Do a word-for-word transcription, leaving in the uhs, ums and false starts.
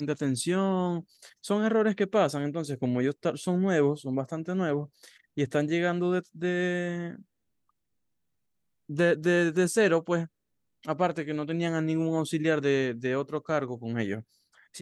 de atención. Son errores que pasan. Entonces, como ellos ta- son nuevos, son bastante nuevos, y están llegando de, de, de, de, de cero, pues, aparte que no tenían a ningún auxiliar de, de otro cargo con ellos.